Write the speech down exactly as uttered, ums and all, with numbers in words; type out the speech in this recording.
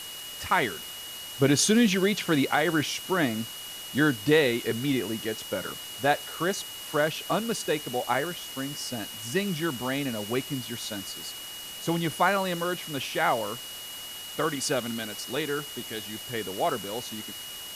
tired. But as soon as you reach for the Irish Spring, your day immediately gets better. That crisp, fresh, unmistakable Irish Spring scent zings your brain and awakens your senses. So when you finally emerge from the shower, thirty-seven minutes later, because you've paid the water bill so you can